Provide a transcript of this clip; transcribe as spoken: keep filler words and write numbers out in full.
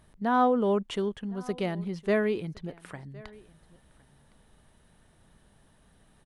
Now Lord Chiltern was again his very intimate friend.